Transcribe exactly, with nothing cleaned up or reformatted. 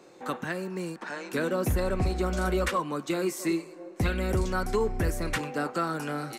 Que pay me. Quiero ser millonario como Jay-Z, tener una duplex en Punta Cana